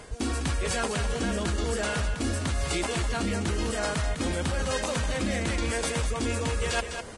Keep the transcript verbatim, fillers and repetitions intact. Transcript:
que se ha vuelto una locura y tú estás bien dura, no me puedo contener, me siento conmigo quiera.